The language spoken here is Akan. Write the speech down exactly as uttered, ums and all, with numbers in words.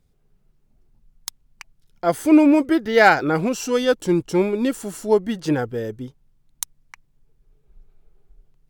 Afunumu bi deɛ a n'ahosuo yɛ tuntum ne fufuo bi gyina baabi.